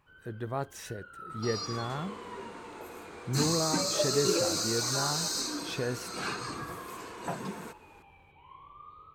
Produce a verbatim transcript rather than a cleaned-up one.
dvacet jedna nula šedesát jedna šest